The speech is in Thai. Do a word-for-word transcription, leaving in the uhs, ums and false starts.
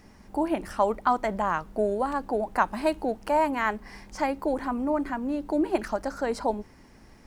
กูเห็นเขาเอาแต่ด่ากูว่ากูกลับมาให้กูแก้งานใช้กูทำนู่นทำนี่กูไม่เห็นเขาจะเคยชม